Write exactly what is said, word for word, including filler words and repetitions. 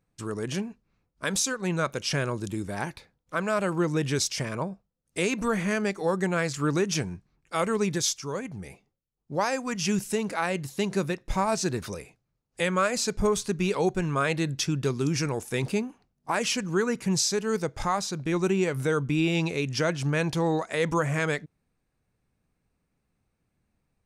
Religion? I'm certainly not the channel to do that. I'm not a religious channel. Abrahamic organized religion utterly destroyed me. Why would you think I'd think of it positively? Am I supposed to be open-minded to delusional thinking? I should really consider the possibility of there being a judgmental Abrahamic